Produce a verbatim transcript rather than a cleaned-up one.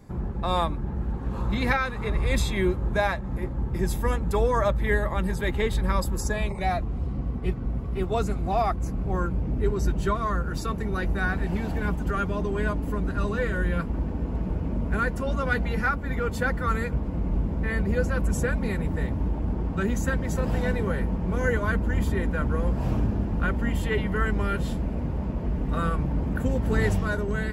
Um, he had an issue that it, his front door up here on his vacation house was saying that it it wasn't locked, or it was ajar or something like that, and he was gonna have to drive all the way up from the L A area. And I told him I'd be happy to go check on it, and he doesn't have to send me anything. But he sent me something anyway. Mario, I appreciate that, bro. I appreciate you very much. Um, cool place, by the way.